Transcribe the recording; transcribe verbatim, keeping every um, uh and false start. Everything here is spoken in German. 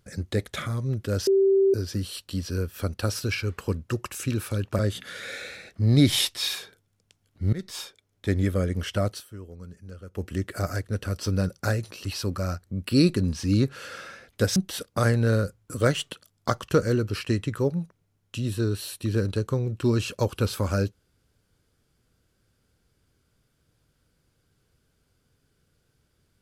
entdeckt haben, dass sich diese fantastische Produktvielfalt nicht mit den jeweiligen Staatsführungen in der Republik ereignet hat, sondern eigentlich sogar gegen sie. Das ist eine recht aktuelle Bestätigung dieses, dieser Entdeckung durch auch das Verhalten